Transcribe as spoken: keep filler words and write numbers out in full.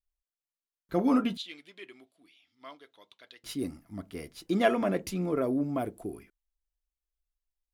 Kawuono di chieng' dhi bedo mokwe, maonge koth kata chieng' makech. Inyalo mana ting'o raum mar koyo.